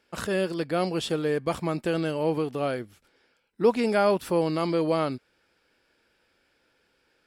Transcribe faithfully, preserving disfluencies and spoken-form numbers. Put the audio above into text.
אחר לגמרי של בחמן טרנר אוברדרייב. Looking out for number one.